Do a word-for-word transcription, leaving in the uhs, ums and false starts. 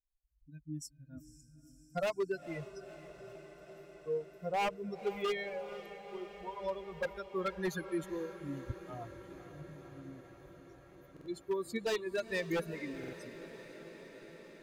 लकमी से खराब खराब हो जाती है। तो खराब मतलब ये कोई औरों में बरकत तो रख नहीं सकती इसको। हाँ, इसको सीधा ही ले जाते हैं बेचने के लिए।